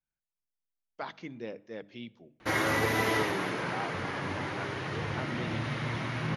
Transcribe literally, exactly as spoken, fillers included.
backing their their people. I mean,